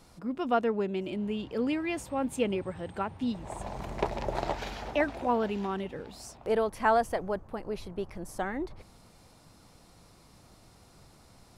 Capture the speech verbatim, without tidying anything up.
A group of other women in the Elyria-Swansea neighborhood got these air quality monitors. It'll tell us at what point we should be concerned.